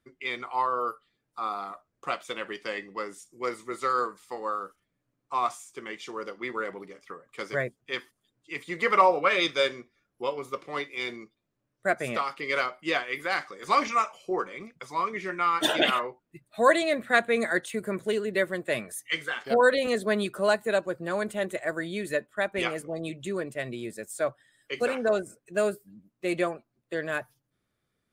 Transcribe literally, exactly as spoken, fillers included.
in our uh, preps and everything was was reserved for us to make sure that we were able to get through it. Because if, right. if if you give it all away, then what was the point in prepping stocking it. it up? Yeah, exactly. As long as you're not hoarding, as long as you're not, you know, hoarding and prepping are two completely different things. Exactly. Hoarding is when you collect it up with no intent to ever use it. Prepping yeah. is when you do intend to use it. So exactly. putting those those they don't they're not